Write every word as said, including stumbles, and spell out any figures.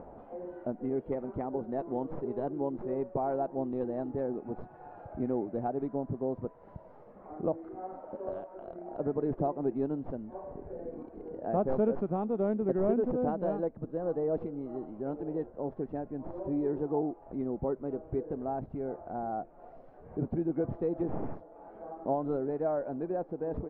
uh, near Kevin Campbell's net once. He didn't one save, bar that one near the end there, which, you know, they had to be going for goals. But look, uh, everybody was talking about Eunans, and uh, that's it. It's handed down to the ground today. Yeah. Like, but at the end of the day, Oisin, they're intermediate Ulster champions two years ago. You know, Bert might have beat them last year. Uh, they were through the group stages, onto the radar, and maybe that's the best way